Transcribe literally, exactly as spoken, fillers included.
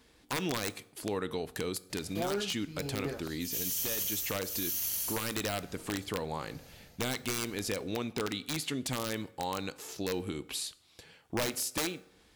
unlike Florida Gulf Coast, does not shoot a ton of threes and instead just tries to grind it out at the free throw line. That game is at one thirty Eastern Time on Flow Hoops. Wright State